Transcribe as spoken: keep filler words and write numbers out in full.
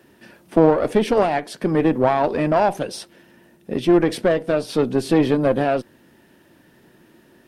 for official acts committed while in office. As you would expect, that's a decision that has